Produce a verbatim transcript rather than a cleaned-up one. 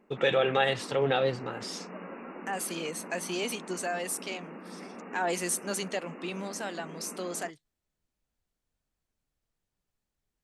Superó al maestro una vez más. Así es, así es. Y tú sabes que a veces nos interrumpimos, hablamos todos al